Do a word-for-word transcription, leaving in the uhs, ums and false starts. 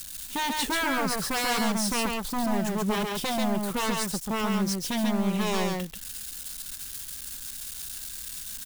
Your turtle was clad in soft plumage with a king crossed upon his kingly head.